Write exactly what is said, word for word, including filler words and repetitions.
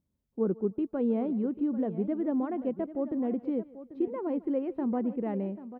ஒரு குட்டி பையன் யூடியூப்ல விதவிதமான கெட்டப் போட்டு நடிச்சு சின்ன வயசுலயே சம்பாதிக்கிறானே.